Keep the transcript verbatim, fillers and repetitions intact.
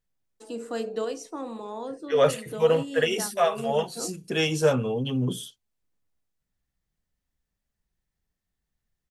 Que foi dois famosos Eu acho e que foram dois três anônimos, famosos não? e três anônimos.